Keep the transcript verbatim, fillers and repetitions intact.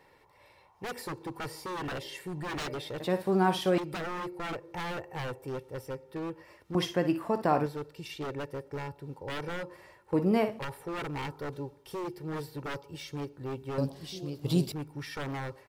Megszoktuk a széles, függőleges ecsetvonásai, de olykor el eltért ezektől, most pedig határozott kísérletet látunk arra, hogy ne a formát adó két mozdulat ismétlődjön ritmikusan a